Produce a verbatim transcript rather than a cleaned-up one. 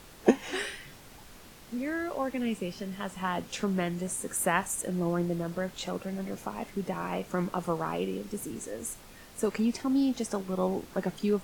Your organization has had tremendous success in lowering the number of children under five who die from a variety of diseases. So can you tell me just a little, like a few of